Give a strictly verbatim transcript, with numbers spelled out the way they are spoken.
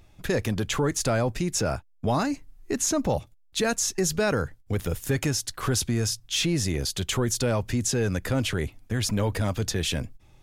pick in Detroit-style pizza. Why? It's simple. Jets is better. With the thickest, crispiest, cheesiest Detroit-style pizza in the country, there's no competition.